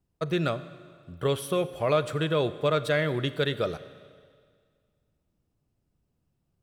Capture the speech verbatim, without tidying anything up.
ଦିନ ଡ୍ରୋସୋ ଫଳଝୁଡ଼ିର ଉପର ଯାଏଁ ଉଡ଼ିକରି ଗଲା ।